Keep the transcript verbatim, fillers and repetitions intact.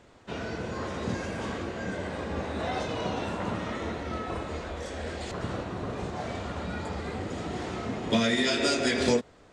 Bahía de